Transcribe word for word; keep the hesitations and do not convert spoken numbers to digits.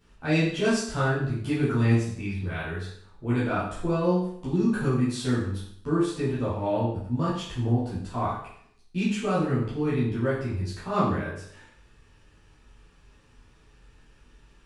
I had just time to give a glance at these matters when about twelve blue-coated servants burst into the hall with much tumult and talk, each rather employed in directing his comrades